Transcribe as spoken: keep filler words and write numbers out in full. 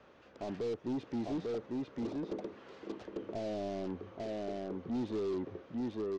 on both these pieces, on both these pieces, and and use a use a